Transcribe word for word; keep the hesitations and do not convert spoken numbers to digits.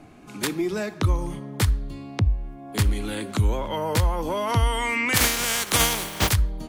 Made me let go. Made me let go. Made me let go.